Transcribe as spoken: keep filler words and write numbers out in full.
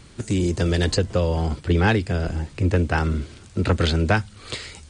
I també en el sector primari que, que intentam representar.